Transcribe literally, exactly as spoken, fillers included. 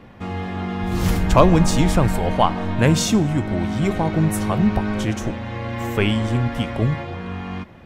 传闻其上所画乃秀玉谷移花宫藏宝之处，飞鹰地宫。